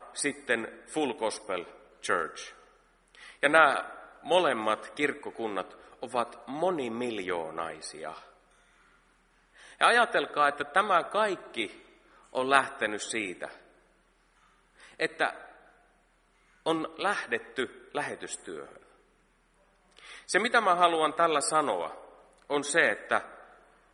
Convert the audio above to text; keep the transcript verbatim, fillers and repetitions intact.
sitten Full Gospel Church. Ja nämä molemmat kirkkokunnat ovat monimiljoonaisia. Ja ajatelkaa, että tämä kaikki on lähtenyt siitä, että on lähdetty lähetystyöhön. Se, mitä mä haluan tällä sanoa, on se, että